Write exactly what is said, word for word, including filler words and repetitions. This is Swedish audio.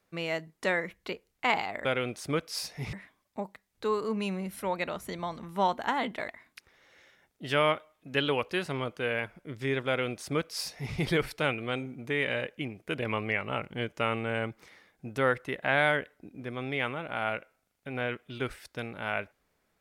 med dirty air. Där runt smuts. Och då är min fråga då, Simon, vad är det? Ja, det låter ju som att det virvlar runt smuts i luften, men det är inte det man menar. Utan eh, dirty air, det man menar är när luften är